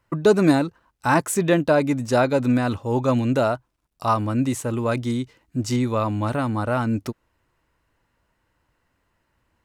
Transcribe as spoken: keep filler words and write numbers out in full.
ಗುಡ್ಡದ್ ಮ್ಯಾಲ್ ಆಕ್ಸಿಡೆಂಟ್ ಆಗಿದ್ ಜಾಗದ್ ಮ್ಯಾಲ್ ಹೋಗಮುಂದ ಆ ಮಂದಿ ಸಲ್ವಾಗಿ ಜೀವ ಮರಮರ ಅನ್ತು.